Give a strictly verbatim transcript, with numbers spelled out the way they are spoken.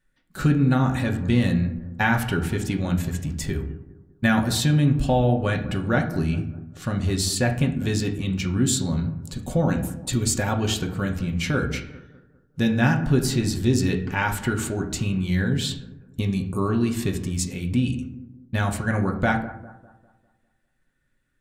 could not have been after fifty-one fifty-two. Now, assuming Paul went directly from his second visit in Jerusalem to Corinth to establish the Corinthian church, then that puts his visit after fourteen years in the early fifties A D. Now, if we're going to work back,